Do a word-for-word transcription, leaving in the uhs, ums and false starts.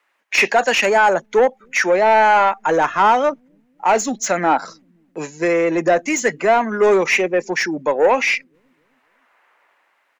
כשקטש היה על הטופ, כשהוא היה על ההר, אז הוא צנח. ולדעתי זה גם לא יושב איפשהו בראש.